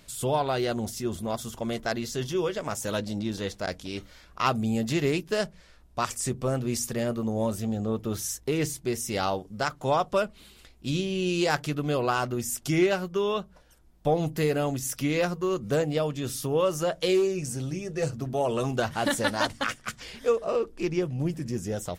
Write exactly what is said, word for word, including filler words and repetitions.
Sola e anuncia os nossos comentaristas de hoje. A Marcela Diniz já está aqui à minha direita, participando e estreando no onze Minutos especial da Copa. E aqui do meu lado esquerdo, ponteirão esquerdo, Daniel de Souza, ex-líder do bolão da Rádio Senado. eu, eu queria muito dizer essa